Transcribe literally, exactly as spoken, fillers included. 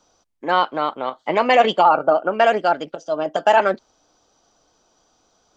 No, no, no, e non me lo ricordo, non me lo ricordo in questo momento, però non